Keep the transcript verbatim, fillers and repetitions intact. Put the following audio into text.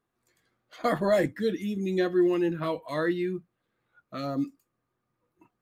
All right. Good evening, everyone, and how are you? Um,